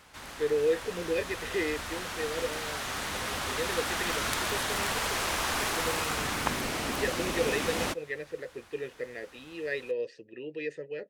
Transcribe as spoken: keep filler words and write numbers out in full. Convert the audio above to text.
Pero es como un lugar que te tienes que llevar a la consciente que participas con el es como un... Y asumo que por ahí también como que nacen las culturas alternativas y los subgrupos y esas weas.